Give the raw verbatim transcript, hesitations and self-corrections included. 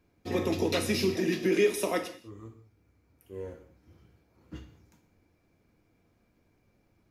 Quand ton compte assez chaud, t'es libéré, ressac.